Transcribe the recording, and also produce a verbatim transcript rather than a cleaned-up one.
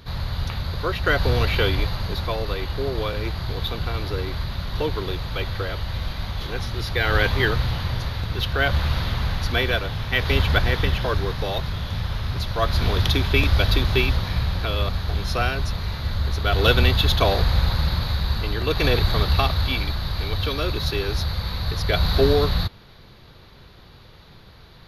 The first trap I want to show you is called a four-way, or sometimes a cloverleaf bait trap, and that's this guy right here. This trap is made out of half inch by half inch hardware cloth. It's approximately two feet by two feet uh, on the sides. It's about eleven inches tall, and you're looking at it from a top view, and what you'll notice is it's got four